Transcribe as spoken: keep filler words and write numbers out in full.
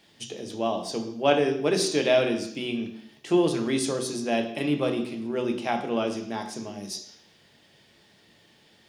as well. So what is, what has stood out as being tools and resources that anybody can really capitalize and maximize?